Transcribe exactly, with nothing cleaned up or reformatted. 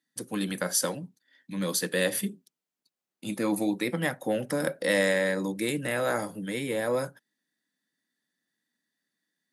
com limitação no meu C P F. Então eu voltei para minha conta, é, loguei nela, arrumei ela.